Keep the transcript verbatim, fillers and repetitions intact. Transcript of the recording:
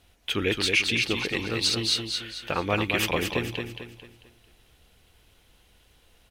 Zuletzt stieß noch Andersons damalige Freundin